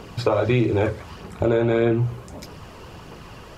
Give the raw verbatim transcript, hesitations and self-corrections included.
started eating it, and then um,